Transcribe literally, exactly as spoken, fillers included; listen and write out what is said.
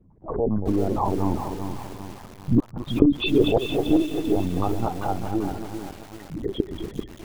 Kemudian Allah suci yang maha agung.